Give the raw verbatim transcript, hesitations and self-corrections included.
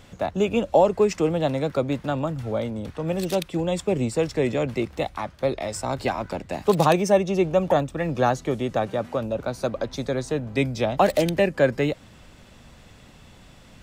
है, लेकिन और कोई स्टोर में जाने का कभी इतना मन हुआ ही नहीं। तो मैंने सोचा क्यों ना इस पर रिसर्च करी जाए और देखते हैं एप्पल ऐसा क्या करता है। तो बाहर की सारी चीज एकदम ट्रांसपेरेंट ग्लास की होती है ताकि आपको अंदर का सब अच्छी तरह से दिख जाए और एंटर करते ही